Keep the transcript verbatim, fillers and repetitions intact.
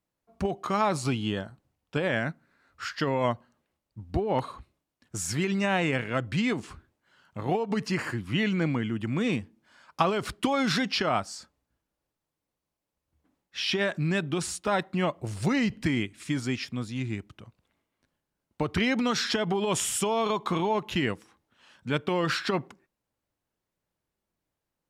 показує те, що Бог звільняє рабів, робить їх вільними людьми, але в той же час ще недостатньо вийти фізично з Єгипту. Потрібно ще було сорок років для того, щоб